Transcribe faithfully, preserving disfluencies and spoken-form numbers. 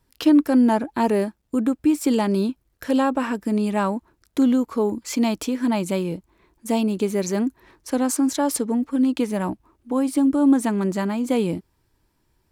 खेन कन्नड़ आरो उडुपी जिल्लानि खोला बाहागोनि राव तुलुखौ सिनायथि होनाय जायो, जायनि गेजेरजों सरासनस्रा सुबुंफोरनि गेजेराव बयजोंबो मोजां मोनजानाय जायो।